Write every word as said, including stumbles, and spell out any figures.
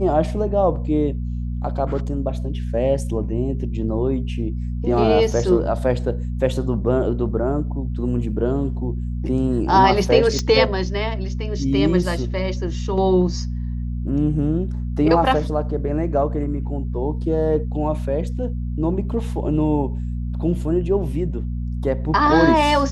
Eu acho legal, porque acaba tendo bastante festa lá dentro, de noite. Tem a Isso. festa, a festa, festa do, ban- do branco, todo mundo de branco. Tem Ah, uma eles têm festa os que é. temas, né? Eles têm os temas das Isso. festas, shows. Uhum. Tem Eu uma pra... festa lá que é bem legal, que ele me contou, que é com a festa no microfone, no, com fone de ouvido, que é por Ah, é, cores.